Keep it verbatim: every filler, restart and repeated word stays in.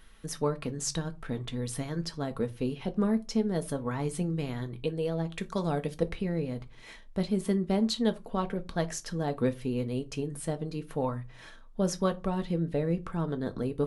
His work in stock printers and telegraphy had marked him as a rising man in the electrical art of the period, but his invention of quadruplex telegraphy in eighteen seventy-four was what brought him very prominently before